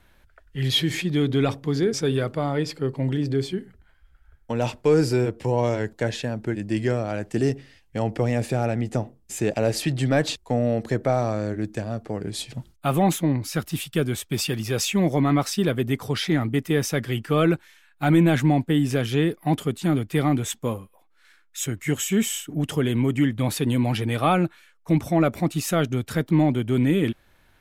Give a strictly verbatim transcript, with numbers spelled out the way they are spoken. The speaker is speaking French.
Il suffit de, de la reposer, ça, il n'y a pas un risque qu'on glisse dessus? On la repose pour cacher un peu les dégâts à la télé, mais on ne peut rien faire à la mi-temps. C'est à la suite du match qu'on prépare le terrain pour le suivant. Avant son certificat de spécialisation, Romain Marcil avait décroché un B T S agricole, aménagement paysager, entretien de terrain de sport. Ce cursus, outre les modules d'enseignement général, comprend l'apprentissage de traitement de données